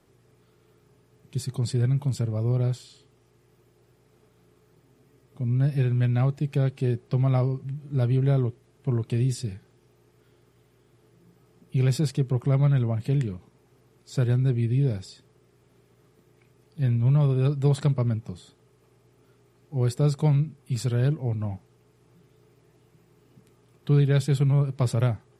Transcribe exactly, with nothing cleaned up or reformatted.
que se consideran conservadoras, con una hermenéutica que toma la, la Biblia lo, por lo que dice. Iglesias que proclaman el Evangelio serían divididas en uno o dos campamentos. O estás con Israel o no. Tú dirías que eso no pasará,